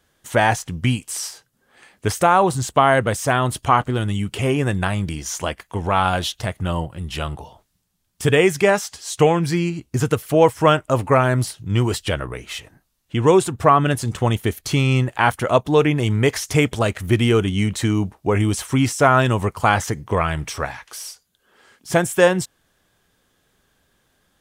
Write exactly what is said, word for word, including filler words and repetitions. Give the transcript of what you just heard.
fast beats. The style was inspired by sounds popular in the U K in the nineties, like garage, techno, and jungle. Today's guest, Stormzy, is at the forefront of Grime's newest generation. He rose to prominence in twenty fifteen after uploading a mixtape-like video to YouTube where he was freestyling over classic Grime tracks. Since then,